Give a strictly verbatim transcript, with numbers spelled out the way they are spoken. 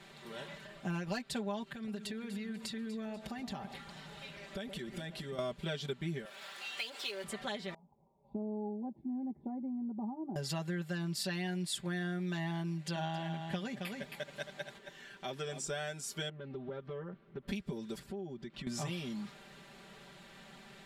And I'd like to welcome the two of you to uh, Plane Talk. Thank you. Thank you. Uh, pleasure to be here. Thank you. It's a pleasure. So what's new and exciting in the Bahamas, other than sand, swim, and uh, Khalik? Other than sand, swim, and the weather, the people, the food, the cuisine. Oh.